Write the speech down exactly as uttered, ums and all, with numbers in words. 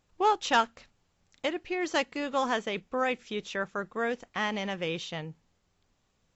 Well, Chuck, it appears that Google has a bright future for growth and innovation.